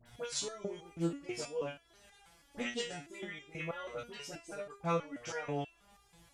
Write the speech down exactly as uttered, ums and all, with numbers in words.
But screw with a piece of wood. Rigid in theory, they mount a three cent set of propeller with travel.